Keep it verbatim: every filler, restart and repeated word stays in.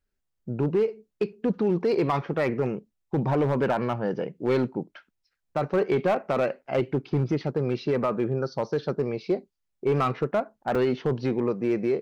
ডুবে একটু তুলতে এই মাংসটা একদম খুব ভালোভাবে রান্না হয়ে যায়, ওয়েল কুকড। তারপরে এটা তারা একটু খিমচির সাথে মিশিয়ে বা বিভিন্ন সসের সাথে মিশিয়ে এই মাংসটা আর ওই সবজিগুলো দিয়ে দিয়ে